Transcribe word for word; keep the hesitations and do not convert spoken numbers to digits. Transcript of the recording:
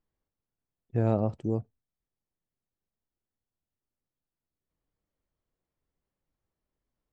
Ja, acht Uhr.